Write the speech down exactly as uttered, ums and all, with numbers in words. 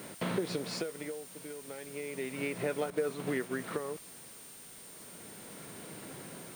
There's some seventy Oldsmobile ninety-eight, eighty-eight headlight bezels we have re-chromed.